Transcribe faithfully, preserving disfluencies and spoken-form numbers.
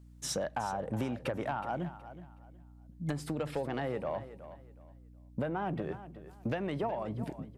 är vilka vi är. Den stora frågan är ju då, vem är du? Vem är jag?